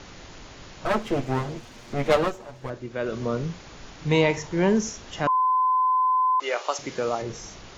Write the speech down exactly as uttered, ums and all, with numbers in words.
All children, regardless of their development, may experience challenges when they are hospitalized.